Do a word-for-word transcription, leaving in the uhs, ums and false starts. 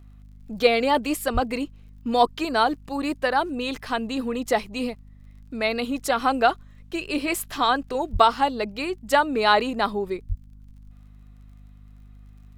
ਗਹਿਣਿਆਂ ਦੀ ਸਮੱਗਰੀ ਮੌਕੇ ਨਾਲ ਪੂਰੀ ਤਰ੍ਹਾਂ ਮੇਲ ਖਾਂਦੀ ਹੋਣੀ ਚਾਹੀਦੀ ਹੈ। ਮੈਂ ਨਹੀਂ ਚਾਹਾਂਗਾ ਕੀ ਇਹ ਸਥਾਨ ਤੋਂ ਬਾਹਰ ਲੱਗੇ ਜਾਂ ਮਿਆਰੀ ਨਾ ਹੋਵੇ।